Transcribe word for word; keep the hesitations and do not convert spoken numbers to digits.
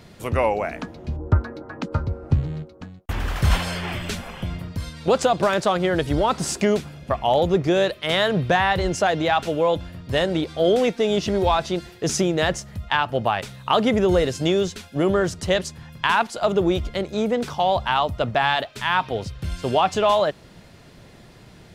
will go away. What's up, Brian Tong here, and if you want the scoop for all the good and bad inside the Apple world, then the only thing you should be watching is C NET's Apple Byte. I'll give you the latest news, rumors, tips, apps of the week, and even call out the bad apples. So watch it all at